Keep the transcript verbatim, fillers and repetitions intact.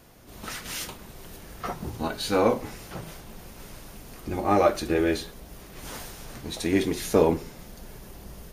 like so. And what I like to do is, is to use my thumb